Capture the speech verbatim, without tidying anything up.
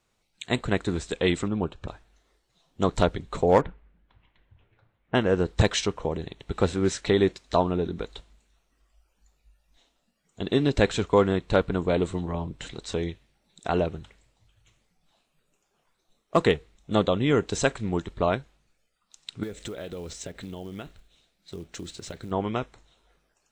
and connect it with the A from the multiply. Now type in chord and add a texture coordinate, because we will scale it down a little bit. And in the texture coordinate, type in a value from around, let's say, eleven. Okay, now down here at the second multiply, we have to add our second normal map. So choose the second normal map,